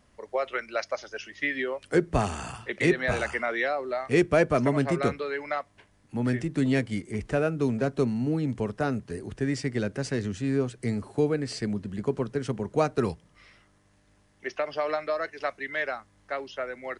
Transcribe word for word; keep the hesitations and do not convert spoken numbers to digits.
por cuatro en las tasas de suicidio. ¡Epa! Epidemia epa. de la que nadie habla. ¡Epa, epa! Estamos momentito. hablando de una... Momentito, sí. Iñaki, está dando un dato muy importante. Usted dice que la tasa de suicidios en jóvenes se multiplicó por tres o por cuatro. Estamos hablando ahora que es la primera causa de muerte